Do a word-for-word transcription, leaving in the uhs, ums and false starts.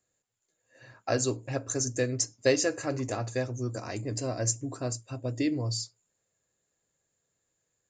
Also, Herr Präsident, welcher Kandidat wäre wohl geeigneter als Lukas Papademos?